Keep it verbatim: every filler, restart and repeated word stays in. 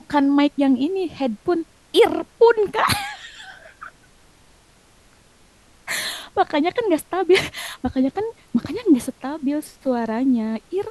bukan mic yang ini, headphone, earphone Kak. Makanya kan nggak stabil, makanya kan makanya nggak stabil suaranya.